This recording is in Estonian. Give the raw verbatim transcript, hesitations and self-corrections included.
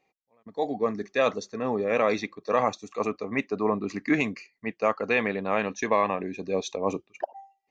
Oleme kogukondlik teadlaste nõu ja eraisikute rahastust kasutav mittetulunduslik ühing, mitte akadeemiline ainult süvaanalüüse teostav asutus.